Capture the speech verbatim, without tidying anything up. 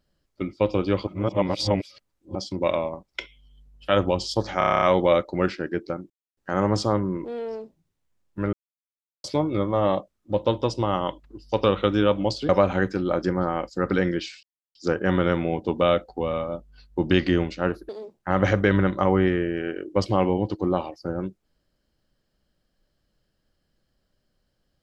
في الفترة دي واخد منها مع عصام. حاسس إنه بقى مش عارف، بقى سطحي أو بقى كوميرشال جدا. يعني أنا مثلا امم. من أصلا إن أنا بطلت أسمع الفترة الأخيرة دي راب مصري بقى، الحاجات القديمة في الراب الإنجليش زي إمينيم وتوباك و... وبيجي ومش عارف إيه. امم. أنا بحب إمينيم قوي، بسمع ألبوماته كلها حرفيا.